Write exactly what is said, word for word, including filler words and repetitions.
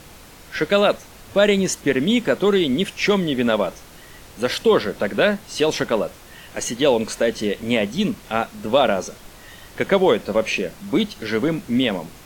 Шоколад. Парень из Перми, который ни в чем не виноват. За что же тогда сел Шоколад? А сидел он, кстати, не один, а два раза. Каково это вообще – быть живым мемом?